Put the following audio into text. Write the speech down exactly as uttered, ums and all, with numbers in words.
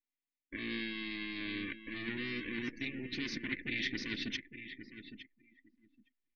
Hum, hum, ele tem muito essa característica, assim, essa característica, assim, essa característica.